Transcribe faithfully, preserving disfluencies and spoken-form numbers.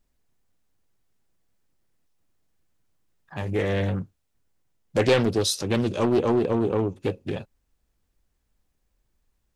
حاجة. ده جامد يا اسطى، جامد قوي قوي قوي قوي بجد يعني.